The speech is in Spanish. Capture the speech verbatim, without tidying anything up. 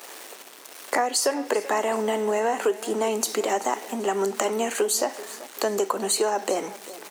Carson prepara una nueva rutina inspirada en la montaña rusa donde conoció a Ben.